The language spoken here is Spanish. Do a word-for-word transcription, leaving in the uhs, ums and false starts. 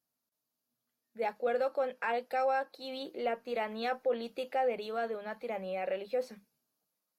De acuerdo con al-Kawakibi, la tiranía política deriva de una tiranía religiosa.